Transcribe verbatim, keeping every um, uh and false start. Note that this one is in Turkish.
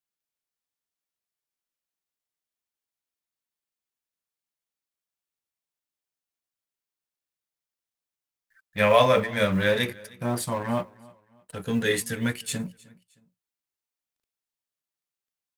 Ya vallahi bilmiyorum. Real'e gittikten sonra takım değiştirmek için